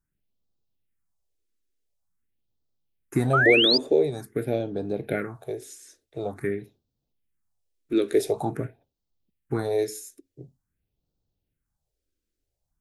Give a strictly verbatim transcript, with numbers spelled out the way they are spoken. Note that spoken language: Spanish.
Tienen buen ojo y después saben vender caro, que es lo que, lo que se ocupa. Pues